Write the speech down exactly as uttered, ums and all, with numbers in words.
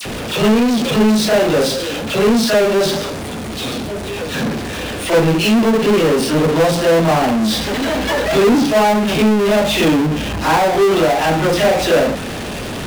Please, please save us. Please save us from the evil peers who have lost their minds. Please find King Neptune, our ruler and protector,